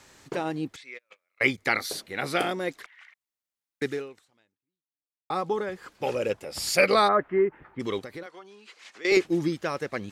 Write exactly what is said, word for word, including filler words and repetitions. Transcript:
Tání přijel rejtarsky na zámek, by byl v samém táborech, povedete sedláky, ti budou taky na koních, vy uvítáte paní